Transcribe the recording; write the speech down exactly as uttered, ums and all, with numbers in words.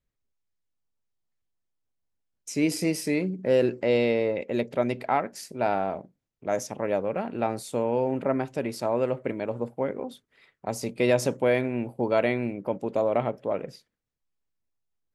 Sí, sí, sí. El, eh, Electronic Arts, la, la desarrolladora, lanzó un remasterizado de los primeros dos juegos, así que ya se pueden jugar en computadoras actuales.